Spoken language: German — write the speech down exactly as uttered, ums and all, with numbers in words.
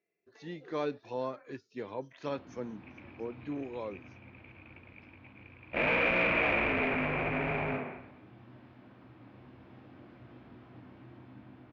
Tegucigalpa ist die Hauptstadt von Honduras.